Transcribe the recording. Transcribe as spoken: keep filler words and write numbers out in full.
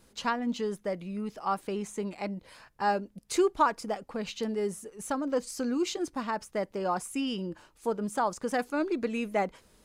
challenges that youth are facing? And um, two part to that question is some of the solutions perhaps that they are seeing for themselves, because I firmly believe that